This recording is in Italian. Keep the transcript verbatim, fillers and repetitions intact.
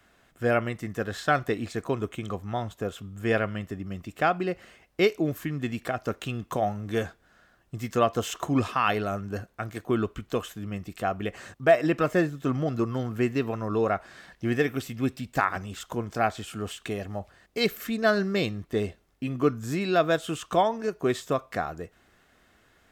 veramente interessante, il secondo King of Monsters veramente dimenticabile, e un film dedicato a King Kong intitolato Skull Island, anche quello piuttosto dimenticabile. Beh, le platee di tutto il mondo non vedevano l'ora di vedere questi due titani scontrarsi sullo schermo, e finalmente in Godzilla versus Kong questo accade.